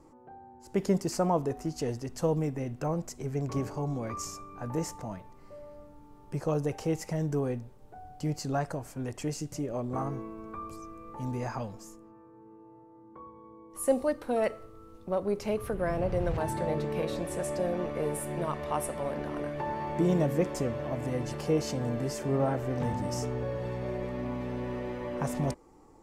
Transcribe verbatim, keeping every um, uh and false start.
Speaking to some of the teachers, they told me they don't even give homeworks at this point because the kids can't do it due to lack of electricity or lamps in their homes. Simply put, what we take for granted in the Western education system is not possible in Ghana. Being a victim of the education in these rural villages has